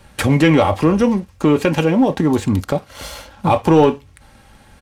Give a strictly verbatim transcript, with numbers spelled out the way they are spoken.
경쟁력 앞으로는 좀 그 센터장님은 어떻게 보십니까? 음. 앞으로